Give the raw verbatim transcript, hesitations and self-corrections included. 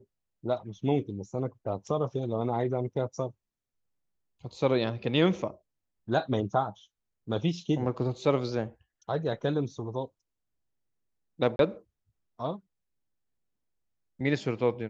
لا مش ممكن، بس انا كنت هتصرف يعني، لو انا عايز اعمل كده هتصرف. هتتصرف يعني؟ كان ينفع؟ لا ما ينفعش، ما فيش كده. امال كنت هتتصرف ازاي؟ عادي اكلم السلطات. لا بجد؟ اه. مين السلطات دي؟